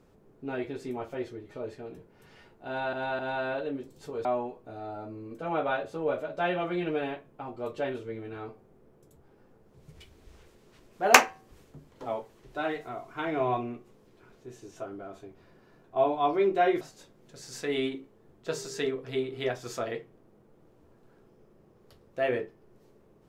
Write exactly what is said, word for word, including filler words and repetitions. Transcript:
No, you can see my face really close, can't you? Uh, let me sort this out. Um, don't worry about it. It's all worth it. Dave, I'll ring you in a minute. Oh God, James is ringing me now. Better? Oh, Dave. Oh, hang on. This is so embarrassing. I'll, I'll ring Dave just to see, just to see what he he has to say. David.